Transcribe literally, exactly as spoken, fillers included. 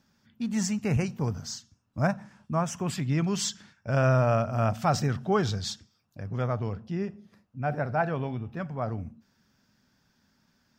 E desenterrei todas. Não é? Nós conseguimos uh, uh, fazer coisas, eh, governador, que, na verdade, ao longo do tempo, Barum,